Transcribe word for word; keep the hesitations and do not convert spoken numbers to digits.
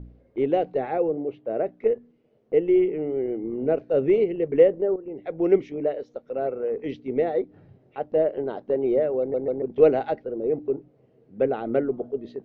الى تعاون مشترك اللي نرتضيه لبلادنا واللي نحبوا نمشوا الى استقرار اجتماعي حتى نعتني ونتولها اكثر ما يمكن بالعمل وبقدس